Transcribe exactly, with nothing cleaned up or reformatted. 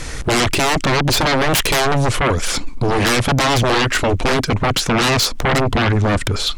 When we count the opposite of Welsh King of the Fourth, only half a day's march from the point at which the last supporting party left us.